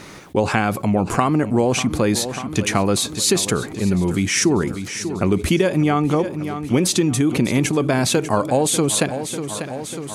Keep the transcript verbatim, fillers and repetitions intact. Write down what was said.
will have a more prominent role. She plays T'Challa's sister in the movie Shuri. Now, Lupita Nyong'o, Winston Duke, and Angela Bassett are also set.